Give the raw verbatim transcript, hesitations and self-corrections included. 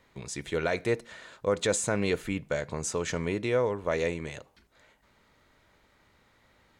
if you liked it, or just send me a feedback on social media or via email.